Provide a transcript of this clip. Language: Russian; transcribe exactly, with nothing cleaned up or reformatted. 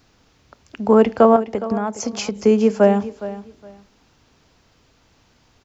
горького пятьдесят четыре в